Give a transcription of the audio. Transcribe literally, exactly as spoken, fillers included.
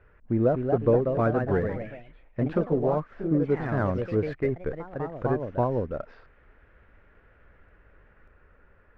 We left the boat by the bridge and took a walk through the town to escape it, but it followed us.